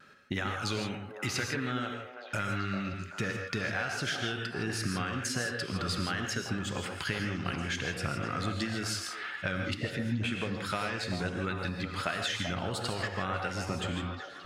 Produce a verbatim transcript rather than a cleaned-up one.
Ja, also ich sage immer, ähm, der, der erste Schritt ist Mindset und das Mindset muss auf Premium eingestellt sein. Also dieses, ähm, ich definiere mich über den Preis und werde über die Preisschiene austauschbar, das ist natürlich